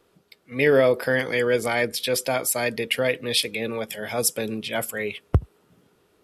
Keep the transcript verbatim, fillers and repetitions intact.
Miro currently resides just outside Detroit, Michigan with her husband, Jeffrey.